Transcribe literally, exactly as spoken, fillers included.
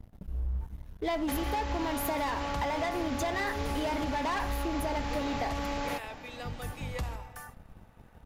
La visita començarà a l'edat mitjana i arribarà fins a l'actualitat.